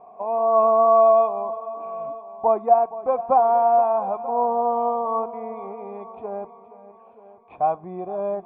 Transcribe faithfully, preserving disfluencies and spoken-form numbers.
باید بفهمونی که کبیر